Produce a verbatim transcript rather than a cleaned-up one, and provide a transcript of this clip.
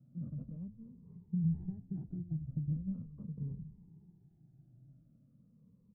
um die fortbestehenden Probleme anzugehen.